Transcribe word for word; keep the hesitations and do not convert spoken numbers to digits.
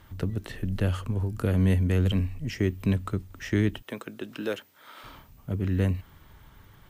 Tabut hüddäh buhugga meh belirinüşöýtünü köküşöýtütün kördüdüler. Abillen